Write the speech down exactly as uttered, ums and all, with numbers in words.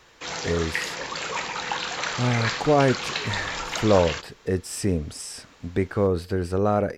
is uh, quite flawed, it seems, because there's a lot of